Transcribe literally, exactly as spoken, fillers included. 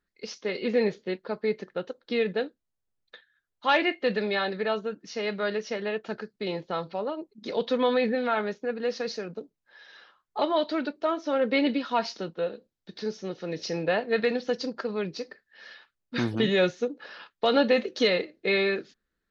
İşte izin isteyip kapıyı tıklatıp girdim. Hayret dedim yani biraz da şeye böyle şeylere takık bir insan falan. Ki Oturmama izin vermesine bile şaşırdım. Ama oturduktan sonra beni bir haşladı bütün sınıfın içinde ve benim saçım kıvırcık Hı hı. biliyorsun. Bana dedi ki